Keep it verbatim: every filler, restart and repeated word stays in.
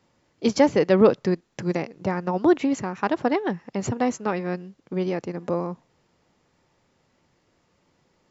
it's just that the road to to that their normal dreams are harder for them ah and sometimes not even really attainable